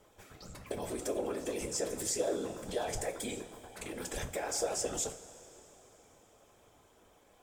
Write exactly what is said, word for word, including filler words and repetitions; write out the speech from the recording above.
Hemos visto cómo la inteligencia artificial ya está aquí, en nuestras casas, en nuestros